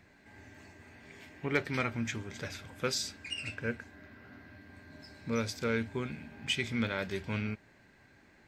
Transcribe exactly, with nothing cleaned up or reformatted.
ولا كما راكم تشوفوا لتحت في القفص هكاك. البلاصتو يكون ماشي كما العاده، يكون